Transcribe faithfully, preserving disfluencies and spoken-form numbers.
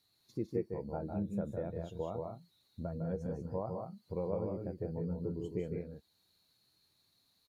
Existitzeko baldintza beharrezkoa, baina ez nahikoa, probabilitate momentu guztien.